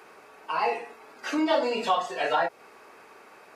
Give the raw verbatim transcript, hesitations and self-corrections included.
I Kundalini talks it as I